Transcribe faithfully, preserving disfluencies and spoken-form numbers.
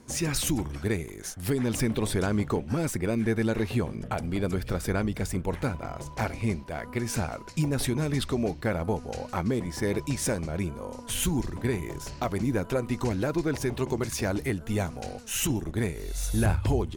Ciasur Gres. Ven al centro cerámico más grande de la región. Admira nuestras cerámicas importadas, Argenta, Gresart y nacionales como Carabobo, Americer y San Marino. Sur Gres. Avenida Atlántico al lado del centro comercial El Tiamo. Sur Gres. La joya